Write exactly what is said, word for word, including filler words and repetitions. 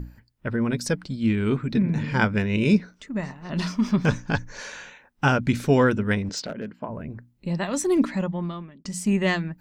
Everyone except you, who didn't mm. have any. Too bad. uh, before the rain started falling. Yeah, that was an incredible moment to see them